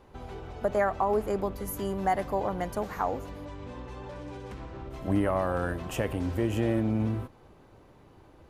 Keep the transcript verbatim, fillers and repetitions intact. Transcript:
but they are always able to see medical or mental health. We are checking vision,